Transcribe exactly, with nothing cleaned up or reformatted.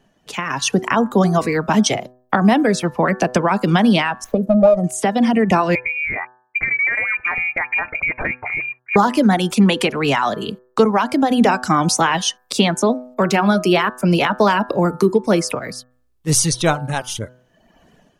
cash without going over your budget. Our members report that the Rocket Money app saves them more than seven hundred dollars. Rocket Money can make it a reality. Go to rocketmoney.com slash cancel or download the app from the Apple app or Google Play stores. This is John Batchelor.